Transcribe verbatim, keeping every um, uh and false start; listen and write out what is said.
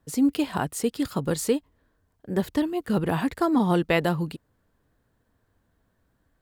سم کے حادثے کی خبر سے دفتر میں گھبراہٹ کا ماحول پیدا ہو گیا۔